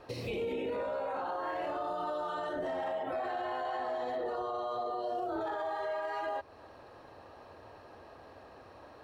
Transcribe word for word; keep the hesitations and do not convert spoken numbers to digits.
Keep your eye on that red old flag.